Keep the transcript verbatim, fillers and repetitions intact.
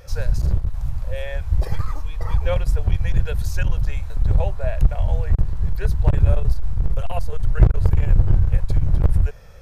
Access. And we, we noticed that we needed a facility to hold that, not only to display those, but also to bring those in and to, to for the